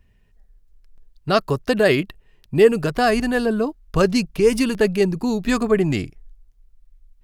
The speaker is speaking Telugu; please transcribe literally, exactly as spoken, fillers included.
నా కొత్త డైట్ నేను గత ఐదు నెలల్లో పది కేజీలు తగ్గేందుకు ఉపయోగపడింది.